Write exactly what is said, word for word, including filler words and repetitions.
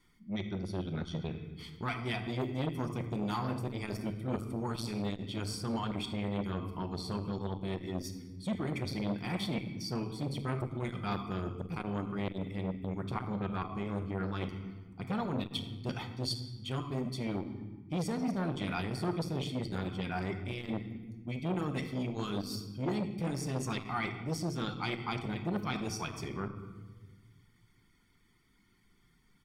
make the decision that she did. Right, yeah, the, the influence, like the knowledge that he has through, through the Force, and then just some understanding of, of Ahsoka a little bit is super interesting. And actually, so since you brought up the point about the, the Padawan brain, and, and, and we're talking a little bit about Baylan here, like, I kind of wanted to just jump into, he says he's not a Jedi, Ahsoka says she's not a Jedi, and we do know that he was, he then kind of says like, all right, this is a, I, I can identify this lightsaber.